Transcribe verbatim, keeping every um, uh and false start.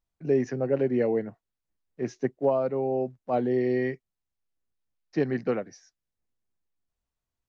Le dice una galería, bueno, este cuadro vale cien mil dólares.